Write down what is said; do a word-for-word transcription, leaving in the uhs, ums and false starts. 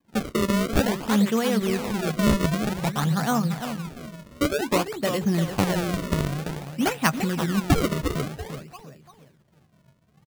But enjoy a read on her own. A book that isn't as might have to move